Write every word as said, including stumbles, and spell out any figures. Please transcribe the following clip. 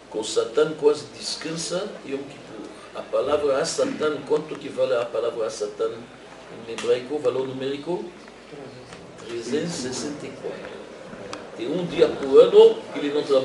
Com Satã quase descansa Yom Kippur. A palavra Satã, quanto que vale a palavra Satã em hebraico, valor numérico? trezentos e sessenta e quatro. Tem um dia por ano que ele não trabalha.